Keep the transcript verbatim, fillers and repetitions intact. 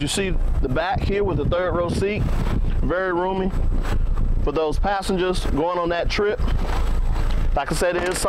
You see the back here with the third row seat, very roomy for those passengers going on that trip. Like I said, it is